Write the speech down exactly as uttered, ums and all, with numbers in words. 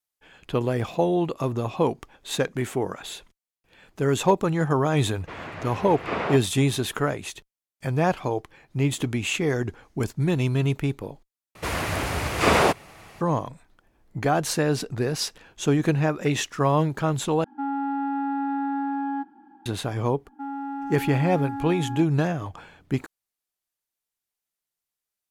to lay hold of the hope set before us. There is hope on your horizon. The hope is Jesus Christ, and that hope needs to be shared with many, many people. Strong. God says this so you can have a strong consolation. I hope. If you haven't, please do now, because